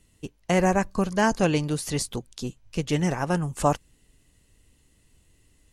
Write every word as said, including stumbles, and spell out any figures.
era raccordato alle industrie stucchi, che generavano un forte